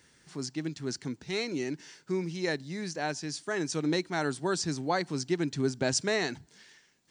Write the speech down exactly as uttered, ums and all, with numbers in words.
was given to his companion, whom he had used as his friend. And so to make matters worse, his wife was given to his best man.